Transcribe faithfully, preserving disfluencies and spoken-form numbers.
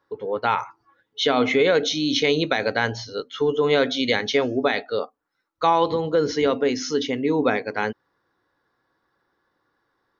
有多大？小学要记一千一百个单词，初中要记两千五百个，高中更是要背四千六百个单词。